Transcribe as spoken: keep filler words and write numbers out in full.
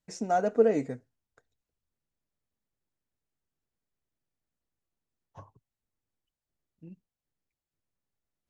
Isso nada por aí, cara.